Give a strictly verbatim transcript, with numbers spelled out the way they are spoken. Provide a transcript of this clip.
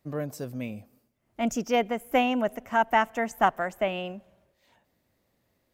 remembrance of me. And he did the same with the cup after supper, saying,